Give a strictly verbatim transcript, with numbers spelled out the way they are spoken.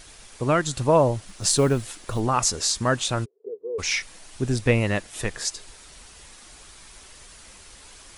The largest of all, a sort of colossus, marched on Gavroche with his bayonet fixed.